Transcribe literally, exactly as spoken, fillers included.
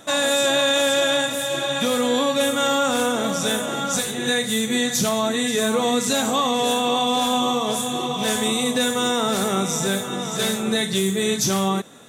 دروغ محض زندگی بیچاری روزه ها نمیده محض زندگی بیچاری